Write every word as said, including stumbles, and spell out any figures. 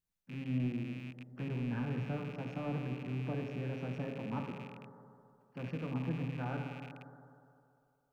Y, pero nada, esa salsa barbecue pareciera salsa de tomate. Salsa de tomate mezclada